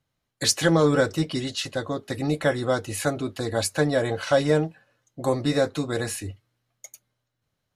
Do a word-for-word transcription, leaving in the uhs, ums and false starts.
Extremaduratik iritsitako teknikari bat izan dute gaztainaren jaian gonbidatu berezi.